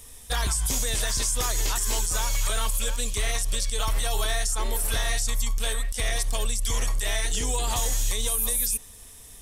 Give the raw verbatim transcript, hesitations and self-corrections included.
Dice, two bands, that shit slight. I smoke Zot, but I'm flipping gas. Bitch, get off your ass. I'm a flash. If you play with cash, police do the dash. You a hoe, and your niggas